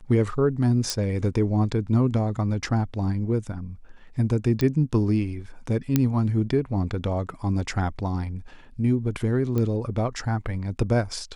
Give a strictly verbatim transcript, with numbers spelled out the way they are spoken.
We have heard men say that they wanted no dog on the trap line with them, and that they didn't believe that anyone who did want a dog on the trap line knew but very little about trapping at the best.